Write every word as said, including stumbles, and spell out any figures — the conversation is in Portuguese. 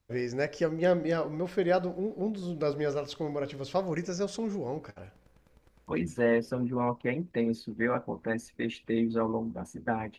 vez, né? Que a minha, minha- o meu feriado, um, um dos- das minhas datas comemorativas favoritas é o São João, cara. Pois é, São João aqui é intenso, viu? Acontece festejos ao longo da cidade.